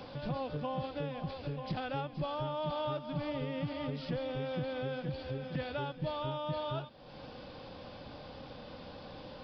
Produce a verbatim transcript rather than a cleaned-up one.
تا خانه کرم باز میشه دلم باز